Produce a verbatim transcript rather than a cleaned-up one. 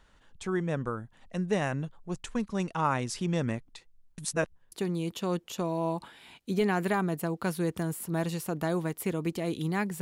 to remember, and then, with twinkling eyes, he mimicked that niečo, čo ide nad rámec a ukazuje ten smer, že sa dajú veci robiť aj inak.